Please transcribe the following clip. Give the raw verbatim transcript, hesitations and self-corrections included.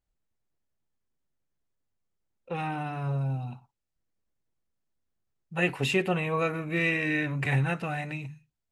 आ, भाई खुशी तो नहीं होगा क्योंकि गहना तो है नहीं।